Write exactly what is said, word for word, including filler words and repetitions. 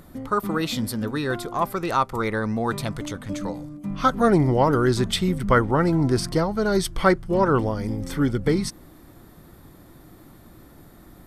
perforations in the rear to offer the operator more temperature control. Hot running water is achieved by running this galvanized pipe water line through the base